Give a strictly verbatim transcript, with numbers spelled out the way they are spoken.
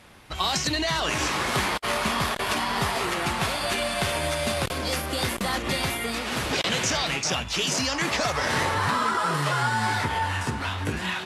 Austin and Alex. Pentatonics on K C Undercover.